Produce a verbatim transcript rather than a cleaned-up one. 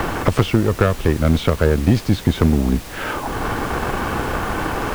og forsøge at gøre planerne så realistiske som muligt.